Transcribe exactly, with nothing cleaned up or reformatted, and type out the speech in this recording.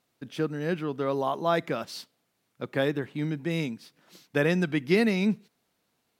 The children of Israel, they're a lot like us. Okay, they're human beings. That in the beginning,